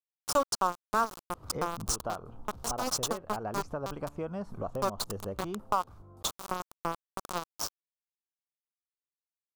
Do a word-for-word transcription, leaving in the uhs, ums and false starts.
Es brutal. Para acceder a la lista de aplicaciones lo hacemos desde aquí.